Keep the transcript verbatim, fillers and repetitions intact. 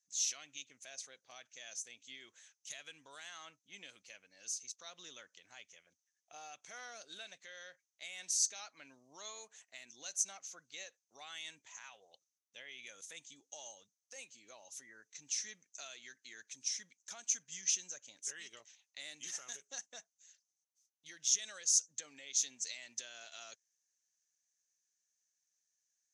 Sean Geek and Fast Rep Podcast. Thank you. Kevin Brown. You know who Kevin is. He's probably lurking. Hi, Kevin. Uh, Per Lineker and Scott Monroe. And let's not forget Ryan Powell. There you go. Thank you all. Thank you all for your contrib uh your your contrib contributions. I can't speak. There you go. And you found it. Your generous donations and uh, uh